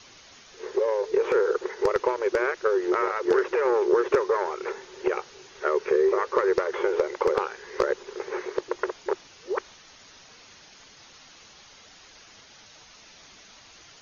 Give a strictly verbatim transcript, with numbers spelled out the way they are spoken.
Well, yes, sir. Want to call me back, or you? Uh, we're still we're still going. Yeah. Okay. I'll call you back as soon as I'm clear. Fine. Right.